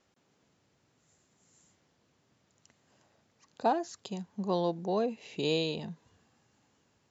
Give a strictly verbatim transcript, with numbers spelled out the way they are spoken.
сказки голубой феи